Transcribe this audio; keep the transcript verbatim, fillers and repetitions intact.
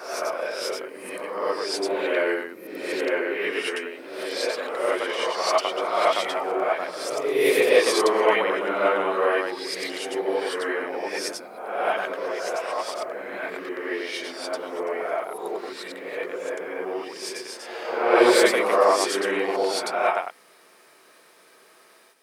uh, you know, whether it's audio, video, imagery, just Photoshop, touching all that. If it gets to a point where you're no longer able to distinguish what's real and what isn't, that can place that trust up and that can be really issues in terms of the way that corporates communicate with their audiences. I also think for us it's really important that